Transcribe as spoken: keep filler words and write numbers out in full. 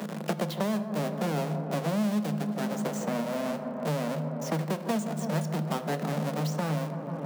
At the trail or pool, a well-lit platform is also a suitable presence must be offered on either side.